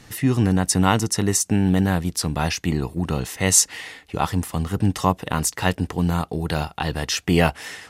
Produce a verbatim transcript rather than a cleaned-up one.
Führende Nationalsozialisten, Männer wie zum Beispiel Rudolf Hess, Joachim von Ribbentrop, Ernst Kaltenbrunner oder Albert Speer